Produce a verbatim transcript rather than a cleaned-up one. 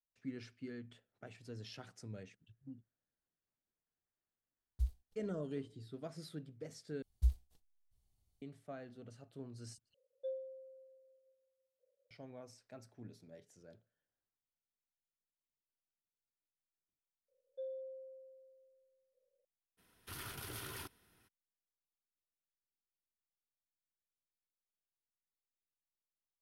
Spiele spielt, beispielsweise Schach zum Beispiel. Genau, richtig. So, was ist so die beste, auf jeden Fall, so, das hat so ein System schon was ganz Cooles, um ehrlich zu sein.